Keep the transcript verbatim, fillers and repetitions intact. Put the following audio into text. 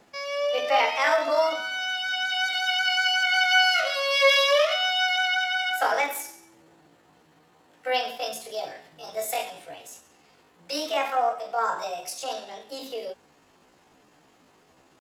Prepare elbow. So let's bring things together in the second phrase. Be careful about the exchange if you